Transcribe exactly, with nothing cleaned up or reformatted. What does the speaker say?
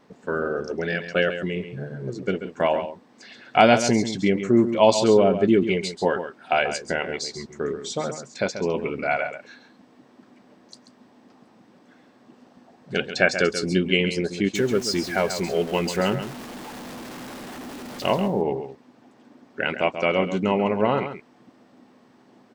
for the Winamp player for me. It was a bit of a problem. Uh, that seems to be improved. Also, uh, video game support uh, is apparently improved. So let's test a little bit of that out. I'm going to test out some new games in the future. Let's see how some old ones run. Oh, Grand Theft Auto did not want to run.